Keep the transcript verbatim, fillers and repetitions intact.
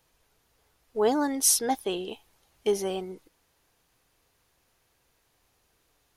Wayland Smithee is a